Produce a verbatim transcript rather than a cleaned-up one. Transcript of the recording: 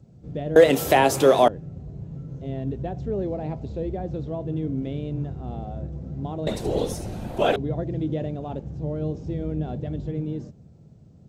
better and faster art. And that's really what I have to show you guys. Those are all the new main uh, modeling tools. But we are going to be getting a lot of tutorials soon uh, demonstrating these.